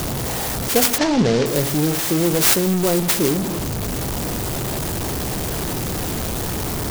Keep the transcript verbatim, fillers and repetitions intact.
Just tell me if you feel the same way too.